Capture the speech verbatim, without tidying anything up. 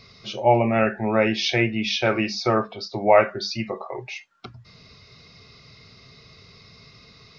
All-American Ray "Shady" Shelley served as the wide receiver coach.